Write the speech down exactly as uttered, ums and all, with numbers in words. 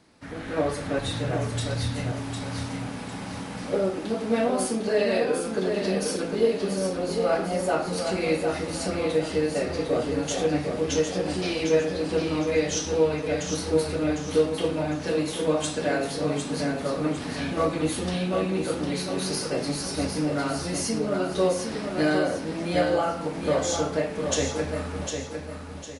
Napomenula sam da je, kada pitanje Srbije i turizam obrazovanje, zakonski definisano u dve hiljade devete. godine, što je nekako početak i verujte da mnoge škole i predškolske ustanove do tog momenta nisu uopšte realizovali inkluzivni program. Mnogi nisu ni imali nikakvu iskustva sa decom sa smetnjama u razvoju i sigurno da to nije lako prošao taj početak.